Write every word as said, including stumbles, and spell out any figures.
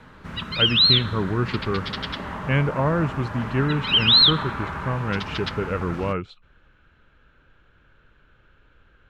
I became her worshipper, and ours was the dearest and perfectest comradeship that ever was.